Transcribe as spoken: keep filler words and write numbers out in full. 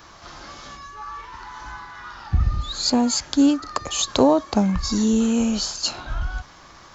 со скидкой что там есть